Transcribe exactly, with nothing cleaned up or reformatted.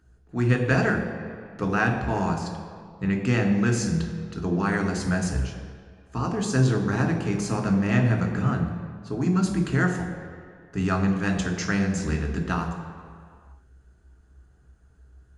"We had better." The lad paused and again listened to the wireless message. "Father says Eradicate saw the man have a gun, so we must be careful." The young inventor translated the dot.